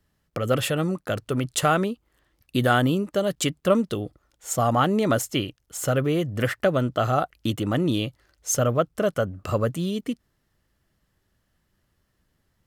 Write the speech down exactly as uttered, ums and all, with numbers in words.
प्रदर्शनं कर्तुमिच्छामि इदानीन्तनचित्रं तु सामान्यमस्ति सर्वे दृष्टवन्तः इति मन्ये सर्वत्र तत् भवतीति